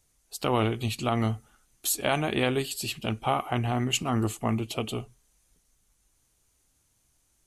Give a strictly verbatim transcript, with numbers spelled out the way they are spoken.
Es dauerte nicht lange, bis Erna Ehrlich sich mit ein paar Einheimischen angefreundet hatte.